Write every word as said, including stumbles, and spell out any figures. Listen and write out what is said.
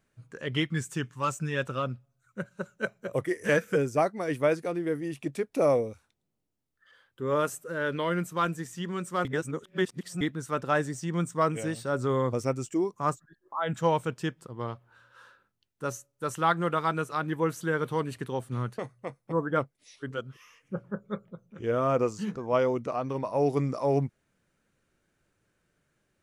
Ergebnistipp, was näher dran? Okay, äh, sag mal, ich weiß gar nicht mehr, wie ich getippt habe. Du hast äh, neunundzwanzig, siebenundzwanzig, das Ergebnis war dreißig, siebenundzwanzig, ja. Also was hattest du? Hast du ein Tor vertippt, aber das, das lag nur daran, dass Andi Wolfs leere Tor nicht getroffen hat. Nur wieder. Ja, das war ja unter anderem auch ein, auch ein